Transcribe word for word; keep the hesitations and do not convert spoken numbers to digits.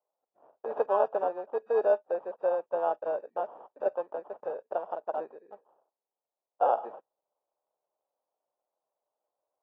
ということは、そのfuturo, pues esto te va a traer más recompensas que trabajar para vivir.